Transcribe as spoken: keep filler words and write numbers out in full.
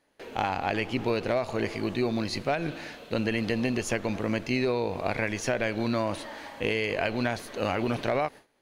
A, al equipo de trabajo del Ejecutivo Municipal, donde el Intendente se ha comprometido a realizar algunos, eh, algunas, algunos trabajos.